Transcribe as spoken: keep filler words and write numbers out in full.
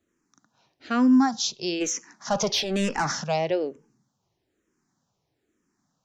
How much is Fettuccine Alfredo?